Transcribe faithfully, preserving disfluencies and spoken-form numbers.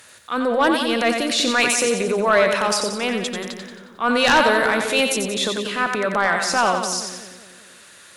On the one hand, I think she might save you the worry of household management. On the other, I fancy we shall be happier by ourselves.